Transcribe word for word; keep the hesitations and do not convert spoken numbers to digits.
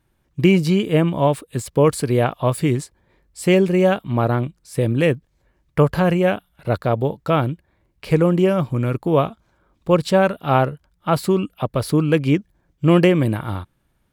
D G M of sports ᱨᱮᱭᱟᱜ office ᱥᱮᱞ ᱨᱮᱭᱟᱜ ᱢᱟᱨᱟᱝ ᱥᱮᱢᱞᱮᱫ ᱴᱚᱴᱷᱟ ᱨᱮᱭᱟᱜ ᱨᱟᱠᱟᱵᱚᱜ ᱠᱟᱱ ᱠᱷᱮᱞᱚᱸᱰᱤᱭᱟᱹ ᱦᱩᱱᱟᱹᱨ ᱠᱚᱣᱟᱜ ᱯᱚᱨᱪᱟᱨ ᱟᱨ ᱟᱹᱥᱩᱞ ᱟᱹᱯᱟᱹᱥᱩᱞ ᱞᱟᱹᱜᱤᱫ ᱱᱚᱸᱰᱮ ᱢᱮᱱᱟᱜᱼᱟ ᱾